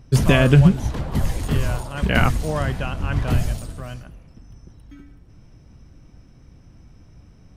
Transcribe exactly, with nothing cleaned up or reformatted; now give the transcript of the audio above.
Just dead. Once, yeah, I'm, yeah. Or I die, I'm dying at the front.